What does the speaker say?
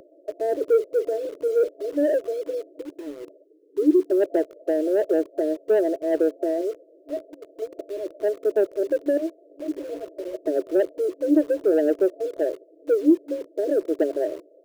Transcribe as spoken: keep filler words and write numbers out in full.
That is designed to ever avoiding speaking. We thought that stamina was faster on either side. At a comfortable temperature, we can have what we individualize the context, so we speak better together.